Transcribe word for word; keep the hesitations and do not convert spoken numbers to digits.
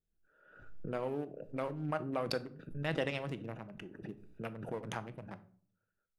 แล้วแล้วมันเราจะแน่ใจได้ไงว่าสิ่งที่เราทำมันถูกหรือผิดแล้วมันควรมันทำไม่ควรทำ